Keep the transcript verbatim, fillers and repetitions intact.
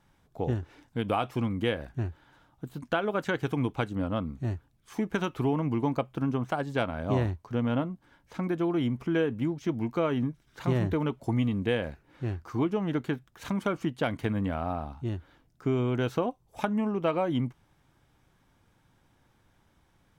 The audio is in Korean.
예. 놔두는 게 예. 달러 가치가 계속 높아지면은 예. 수입해서 들어오는 물건값들은 좀 싸지잖아요. 예. 그러면은 상대적으로 인플레 미국식 물가 상승 예. 때문에 고민인데 예. 그걸 좀 이렇게 상쇄할 수 있지 않겠느냐. 예. 그래서 환율로다가 인